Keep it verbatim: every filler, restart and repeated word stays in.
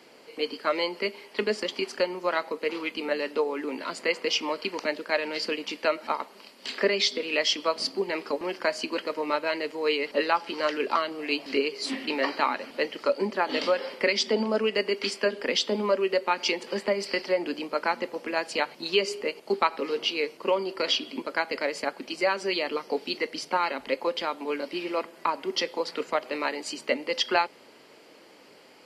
medicamente, trebuie să știți că nu vor acoperi ultimele două luni. Asta este și motivul pentru care noi solicităm a creșterile și vă spunem că mult ca sigur că vom avea nevoie la finalul anului de suplimentare. Pentru că, într-adevăr, crește numărul de depistări, crește numărul de pacienți. Ăsta este trendul. Din păcate, populația este cu patologie cronică și, din păcate, care se acutizează, iar la copii depistarea precoce a îmbolnăvirilor aduce costuri foarte mari în sistem. Deci, clar,